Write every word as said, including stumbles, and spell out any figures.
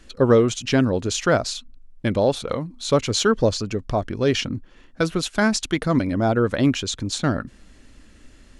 arose general distress, and also such a surplusage of population as was fast becoming a matter of anxious concern.